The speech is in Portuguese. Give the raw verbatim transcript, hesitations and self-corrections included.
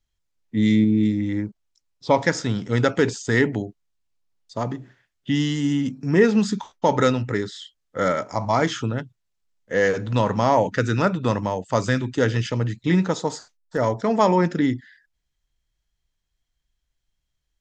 E só que assim, eu ainda percebo, sabe, que mesmo se cobrando um preço é, abaixo, né, é, do normal, quer dizer, não é do normal, fazendo o que a gente chama de clínica social, que é um valor entre